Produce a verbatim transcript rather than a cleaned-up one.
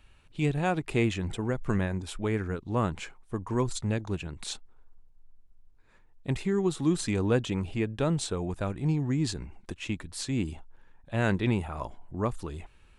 He had had occasion to reprimand this waiter at lunch for gross negligence. And here was Lucy alleging he had done so without any reason that she could see, and anyhow, roughly.